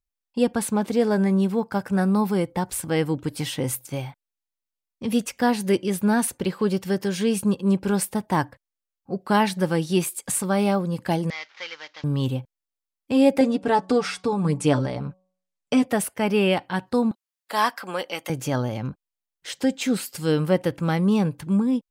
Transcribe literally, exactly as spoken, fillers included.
Я посмотрела на него как на новый этап своего путешествия. Ведь каждый из нас приходит в эту жизнь не просто так. У каждого есть своя уникальная цель в этом мире. И это не про то, что мы делаем. Это скорее о том, как мы это делаем. Что чувствуем в этот момент мы